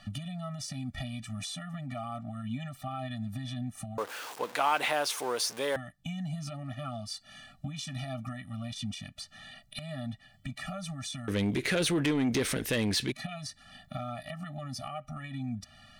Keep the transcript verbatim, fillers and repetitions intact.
getting on the same page. We're serving God. We're unified in the vision for what God has for us there in his own house. We should have great relationships. And because we're serving, because we're doing different things, because uh, everyone is operating